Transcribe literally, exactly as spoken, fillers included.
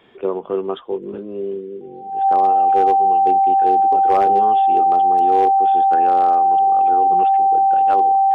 que a lo mejor el más joven estaba alrededor de unos veintitrés, veinticuatro años y el más mayor pues estaría alrededor de unos cincuenta y algo.